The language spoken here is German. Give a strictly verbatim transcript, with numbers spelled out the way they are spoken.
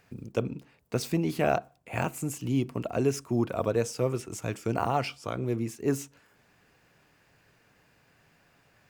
Dann das finde ich ja herzenslieb und alles gut, aber der Service ist halt für 'n Arsch, sagen wir, wie es ist.